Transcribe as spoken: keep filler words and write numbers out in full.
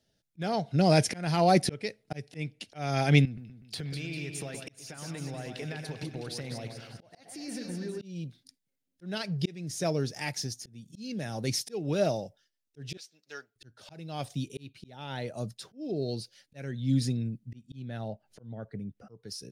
No, no, that's kind of how I took it. I think, uh, I mean, to me, it's like, it's sounding like, and that's what people were saying, like, well, Etsy isn't really, they're not giving sellers access to the email. They still will. They're just, they're, they're cutting off the A P I of tools that are using the email for marketing purposes.